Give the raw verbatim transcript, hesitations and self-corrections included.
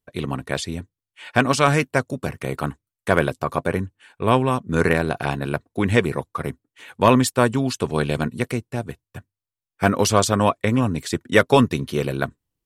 ilman käsiä. Hän osaa heittää kuperkeikan, kävellä takaperin, laulaa möreällä äänellä kuin hevirokkari, valmistaa juustovoileivän ja keittää vettä. Hän osaa sanoa englanniksi ja kontin kielellä,